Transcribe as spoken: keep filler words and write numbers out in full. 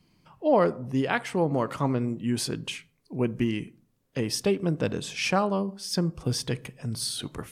Or the actual more common usage would be a statement that is shallow, simplistic, and superficial.